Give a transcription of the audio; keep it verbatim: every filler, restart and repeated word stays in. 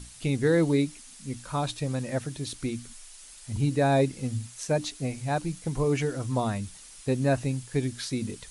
became very weak. It cost him an effort to speak, and he died in such a happy composure of mind that nothing could exceed it.